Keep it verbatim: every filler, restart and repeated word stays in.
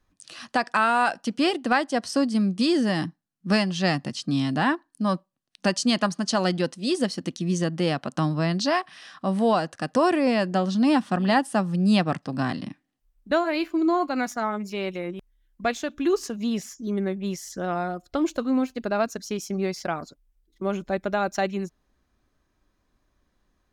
Так, а теперь давайте обсудим визы, ВНЖ точнее, да? Ну, точнее, там сначала идет виза, все-таки виза Д, а потом ВНЖ, вот, которые должны оформляться вне Португалии. Да, их много на самом деле. Большой плюс виз, именно виз, в том, что вы можете подаваться всей семьей сразу. Может подаваться один